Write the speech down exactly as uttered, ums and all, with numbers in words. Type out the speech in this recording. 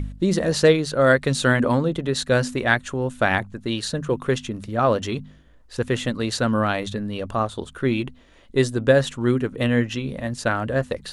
These essays are concerned only to discuss the actual fact that the central Christian theology, sufficiently summarized in the Apostles' Creed, is the best root of energy and sound ethics.